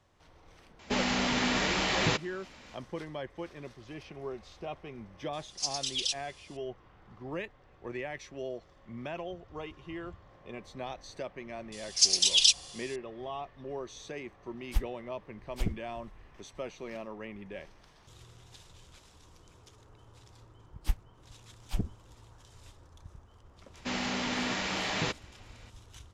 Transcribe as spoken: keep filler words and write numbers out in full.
Here, I'm putting my foot in a position where it's stepping just on the actual grit or the actual metal right here, and it's not stepping on the actual rope. Made it a lot more safe for me going up and coming down, especially on a rainy day.